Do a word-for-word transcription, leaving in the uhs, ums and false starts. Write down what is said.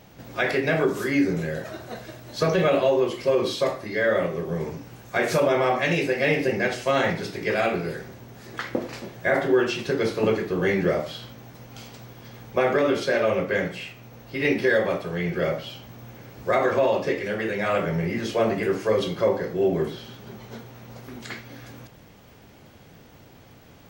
I could never breathe in there. Something about all those clothes sucked the air out of the room. I tell my mom, anything, anything, that's fine, just to get out of there. Afterwards, she took us to look at the raindrops. My brother sat on a bench. He didn't care about the raindrops. Robert Hall had taken everything out of him, and he just wanted to get her frozen Coke at Woolworths.